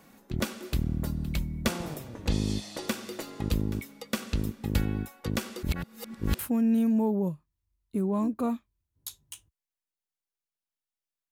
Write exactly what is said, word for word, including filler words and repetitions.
Fún ni mo wọ̀, ìwọ ńkọ́?